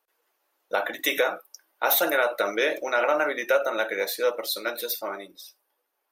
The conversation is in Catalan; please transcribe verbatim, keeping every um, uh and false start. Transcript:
La crítica ha assenyalat també una gran habilitat en la creació de personatges femenins.